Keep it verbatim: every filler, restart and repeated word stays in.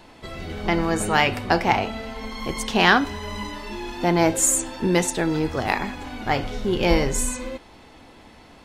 and was like, okay, it's Camp, then it's Mister Mugler. Like, he is